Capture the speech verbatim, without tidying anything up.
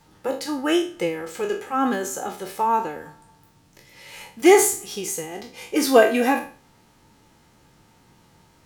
but to wait there for the promise of the Father. This, he said, is what you have